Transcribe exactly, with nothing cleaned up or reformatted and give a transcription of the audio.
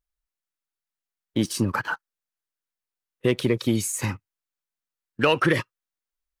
一の型。霹靂一閃。六連。